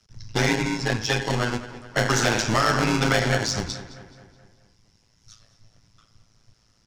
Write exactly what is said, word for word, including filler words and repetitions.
Ladies and gentlemen, I present Marvin the Magnificent.